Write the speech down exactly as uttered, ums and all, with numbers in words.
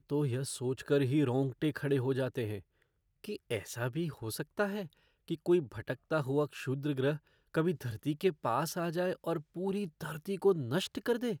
तो यह सोच कर ही रोंगटे खड़े हो जाते हैं कि ऐसा भी हो सकता है कि कोई भटकता हुआ क्षुद्रग्रह कभी धरती के पास आ जाए और पूरी धरती को नष्ट कर दे।